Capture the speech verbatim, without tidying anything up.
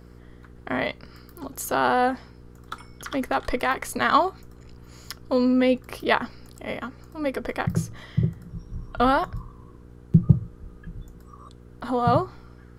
Alright, let's uh let's make that pickaxe now. We'll make yeah, yeah, yeah. We'll make a pickaxe. Uh Hello?